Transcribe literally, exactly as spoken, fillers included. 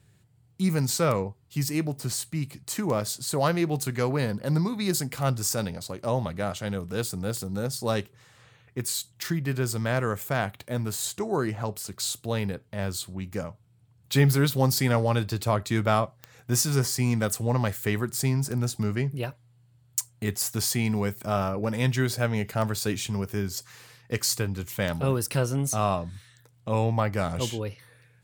Even so, he's able to speak to us, so I'm able to go in, and the movie isn't condescending us, like, oh my gosh, I know this and this and this. Like, it's treated as a matter of fact, and the story helps explain it as we go. James, there's one scene I wanted to talk to you about. This is a scene that's one of my favorite scenes in this movie. Yeah. It's the scene with uh, when Andrew is having a conversation with his extended family. Oh, his cousins? Um, oh my gosh. Oh boy.